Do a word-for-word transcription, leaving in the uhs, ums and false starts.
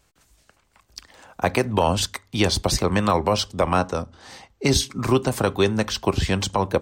Aquest bosc, i especialment el bosc de Mata, és ruta freqüent d'excursions pel que